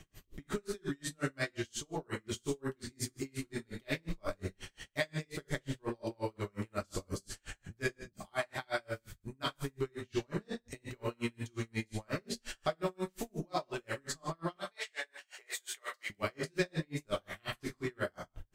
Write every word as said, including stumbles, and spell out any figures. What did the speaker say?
because there is no major story, the story is easy within the gameplay, and the expectations were a lot lower going in, I suppose. That I have nothing but enjoyment in going in and doing these waves. I know in full well that every time I run a mission, it's just going to be waves of enemies that I have to clear out.